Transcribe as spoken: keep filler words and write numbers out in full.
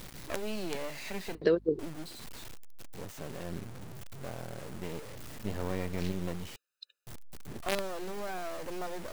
قوي حرف الدولة والإيدي. يا سلام، ده دي, دي هواية جميلة دي. اه اللي هو لما بيبقى